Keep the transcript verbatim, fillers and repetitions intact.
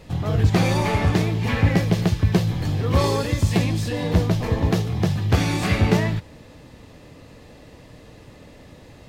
But it's going here. The road it seems simple.